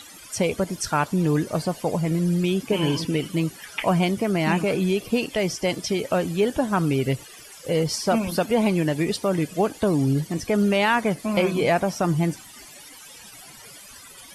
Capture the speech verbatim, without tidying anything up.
taber de tretten nul, og så får han en mega nedsmeltning, og han kan mærke, at I ikke helt er i stand til at hjælpe ham med det. Øh, så, mm. så bliver han jo nervøs for at løbe rundt derude. Han skal mærke, mm. at I er der som hans